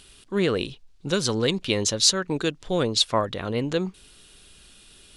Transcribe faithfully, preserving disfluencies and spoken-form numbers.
Really, those Olympians have certain good points far down in them.